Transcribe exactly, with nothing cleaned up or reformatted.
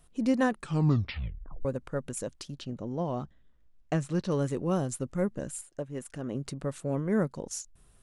He did not come for the purpose of teaching the law, as little as it was the purpose of his coming to perform miracles.